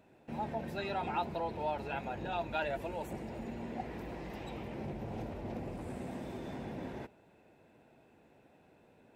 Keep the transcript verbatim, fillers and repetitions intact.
هاكم مزيره مع الطروطوار زعما لا مقاريه في الوسط.